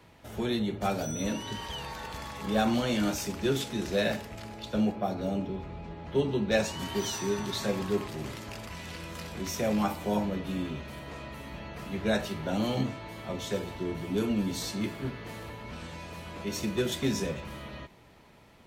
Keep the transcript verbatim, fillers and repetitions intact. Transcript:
Folha de pagamento. E amanhã, se Deus quiser, estamos pagando todo o décimo terceiro do servidor público. Isso é uma forma de, de gratidão ao servidor do meu município. E se Deus quiser,